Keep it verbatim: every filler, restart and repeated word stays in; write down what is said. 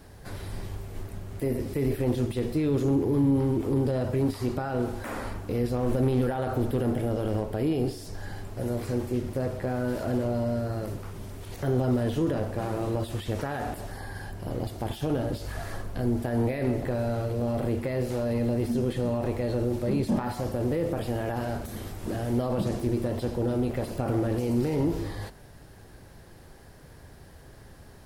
té, té diferents objectius. Un, un, un de principal és el de millorar la cultura emprenedora del país, en el sentit de que en, a, en la mesura que la societat, les persones, entenguem que la riquesa i la distribució de la riquesa d'un país passa també per generar eh, noves activitats econòmiques permanentment,